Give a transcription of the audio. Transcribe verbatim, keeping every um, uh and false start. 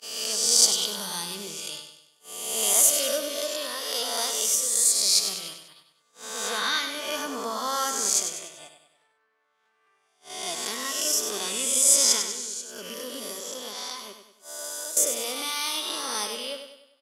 बढ़ाने मिलते हैं। मेरा स्पीडोमीटर तो यार कई बार एक सौ दस टच कर लेता है। जहाँ आने पे हम बहुत मचलते हैं। कहता ना कि उस पुराने ब्रिज से जाने में कभी कभी डर तो लगता है। सुनने में आया कि हमारे लिए